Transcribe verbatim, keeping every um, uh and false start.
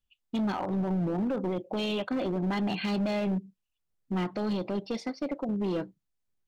Nhưng mà ông vẫn muốn được về quê có thể gần ba mẹ hai bên. Mà tôi thì tôi chưa sắp xếp được công việc.